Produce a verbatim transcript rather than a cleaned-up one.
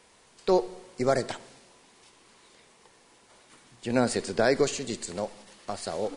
と言われた。受難節第五手術の朝を